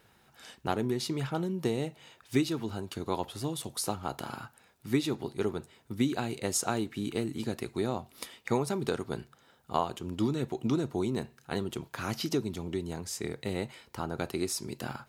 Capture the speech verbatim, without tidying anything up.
나름 열심히 하는데 visible한 결과가 없어서 속상하다. visible, 여러분 V-I-S-I-B-L-E가 되고요. 형용사입니다, 여러분. 어, 좀 눈에, 보, 눈에 보이는 아니면 좀 가시적인 정도의 뉘앙스의 단어가 되겠습니다.